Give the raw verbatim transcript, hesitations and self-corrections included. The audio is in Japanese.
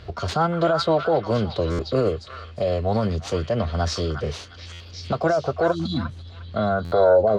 カサンドラ症候群という、えー、ものについての話です。まあ、これは心にうんと